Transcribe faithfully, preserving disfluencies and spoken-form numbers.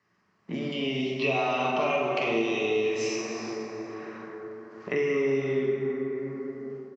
Y ya para lo que es eh,